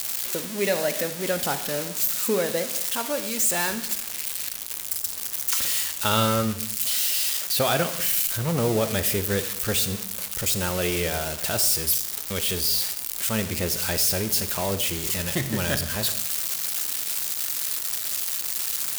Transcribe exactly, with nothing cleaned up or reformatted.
So we don't like them. We don't talk to them. Who are they? How about you, Sam? Um, so I don't, I don't know what my favorite person personality uh, test is, which is funny because I studied psychology and when I was in high school.